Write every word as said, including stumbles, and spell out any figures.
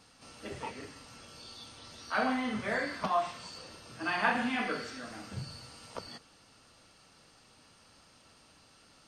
They figured. I went in very cautiously, and I had the hamburgers, you remember.